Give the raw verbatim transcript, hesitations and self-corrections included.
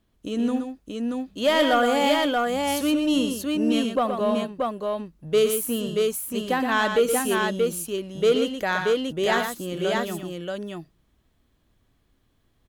inu, inu, yelloye, yelloye, swini, swini, miekpongom, miekpongom, besi, besi, mikanga besieli, besieli, belika, belika, beafielonyo.